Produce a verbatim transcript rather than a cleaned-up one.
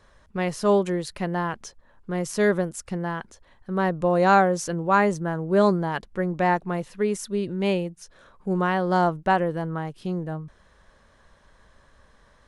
My soldiers cannot, my servants cannot, and my boyars and wise men will not bring back my three sweet maids, whom I love better than my kingdom.